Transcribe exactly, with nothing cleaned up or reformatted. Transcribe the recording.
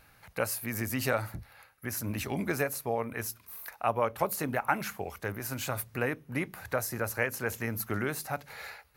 das, wie Sie sicher wissen, nicht umgesetzt worden ist. Aber trotzdem der Anspruch der Wissenschaft blieb, dass sie das Rätsel des Lebens gelöst hat.